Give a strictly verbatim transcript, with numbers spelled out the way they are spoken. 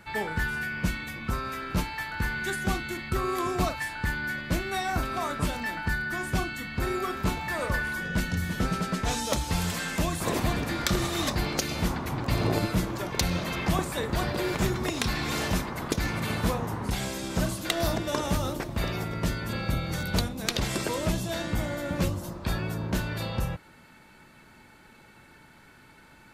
Just want to do what's in their hearts, and the girls want to be with the girls, and the boys say, what do you mean? The boys say, what do you mean? Well, there's no love when there's boys and girls.